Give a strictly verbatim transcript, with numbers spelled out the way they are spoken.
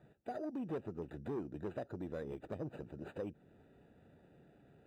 That would be difficult to do because that could be very expensive for the state